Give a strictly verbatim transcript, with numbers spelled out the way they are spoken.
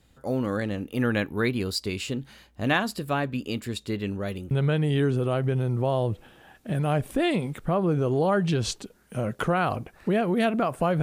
owner and an internet radio station, and asked if I'd be interested in writing. In the many years that I've been involved, and I think probably the largest uh, crowd, we had, we had about five